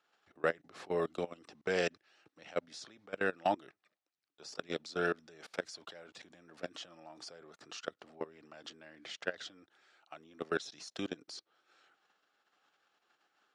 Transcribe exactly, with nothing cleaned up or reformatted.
right before going to bed may help you sleep better and longer. The study observed the effects of gratitude intervention alongside with constructive worry and imaginary distraction on university students.